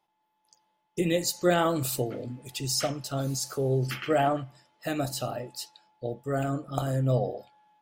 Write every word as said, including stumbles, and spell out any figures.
In its brown form it is sometimes called brown hematite or brown iron ore.